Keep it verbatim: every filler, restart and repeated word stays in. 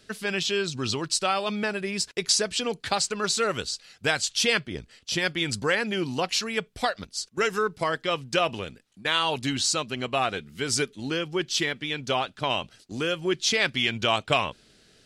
finishes, resort-style amenities, exceptional customer service. That's Champion. Champion's brand new luxury apartments. River Park of Dublin. Now do something about it. Visit live with champion dot com. live with champion dot com.